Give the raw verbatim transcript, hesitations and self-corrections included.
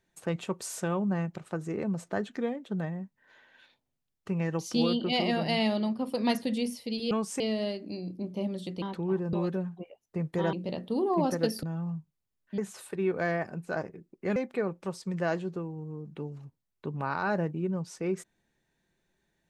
bastante opção, né, para fazer. É uma cidade grande, né? Tem aeroporto, Sim, é, tudo, eu, né? é, eu nunca fui. Mas tu diz fria Não sei em, em termos de temperatura, dura, temperatura, temperatura ou as pessoas? temperatura, não. Mais frio, é, eu nem porque a proximidade do, do, do mar ali, não sei se